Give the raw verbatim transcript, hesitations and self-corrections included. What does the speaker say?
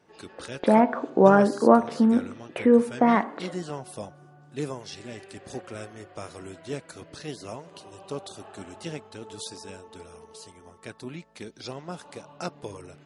Jack was walking too fast. Et des enfants. L'évangile a été proclamé par le diacre présent, qui n'est autre que le directeur diocésain de l'enseignement catholique, Jean-Marc Apol.